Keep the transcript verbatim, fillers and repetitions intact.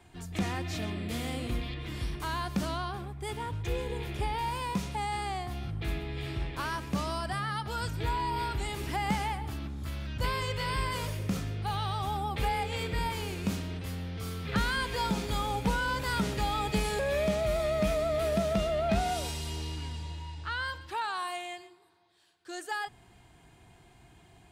That's your name. I thought that I didn't care. I thought I was love impaired. Baby, oh baby, I don't know what I'm gonna do. I'm crying 'cause I